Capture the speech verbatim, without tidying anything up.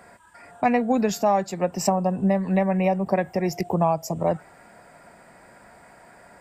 Pa nek bude šta hoće, brate, samo da ne, nema ni jednu karakteristiku na oca, brate.